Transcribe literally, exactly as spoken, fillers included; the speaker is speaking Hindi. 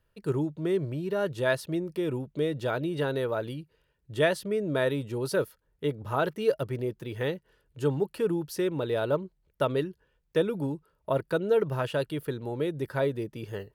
रूप में मीरा जैस्मिन के रूप में जानी जाने वाली जैस्मिन मैरी जोसेफ़ एक भारतीय अभिनेत्री हैं जो मुख्य रूप से मलयालम, तमिल, तेलुगु और कन्नड़ भाषा की फ़िल्मों में दिखाई देती हैं।